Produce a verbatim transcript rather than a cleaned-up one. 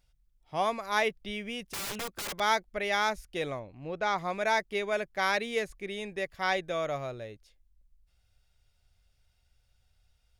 हम आइ टीवी चालू करबाक प्रयास केलहुँ मुदा हमरा केवल कारी स्क्रीन देखाइ दऽ रहल अछि।